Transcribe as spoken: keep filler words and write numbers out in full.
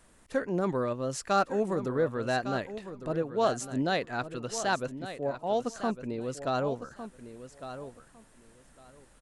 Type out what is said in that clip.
Certain number of us got over the river that night, but it was the night after the Sabbath before all the company was got over.